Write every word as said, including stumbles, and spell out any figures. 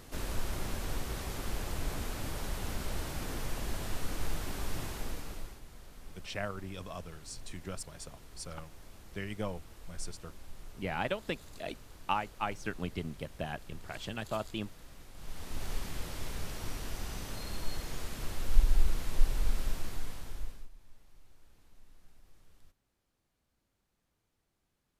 The charity of others to dress myself. So there you go, my sister. Yeah, I don't think I, I, I certainly didn't get that impression. I thought the